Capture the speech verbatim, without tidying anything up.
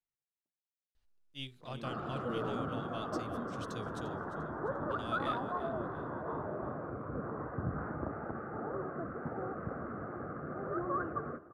You, I don't, I don't really know a lot about Team Fortress two at all. You know, yeah, yeah, yeah.